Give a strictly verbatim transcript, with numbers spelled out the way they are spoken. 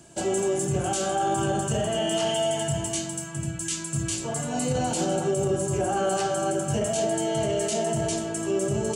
Buscarte, voy a buscarte.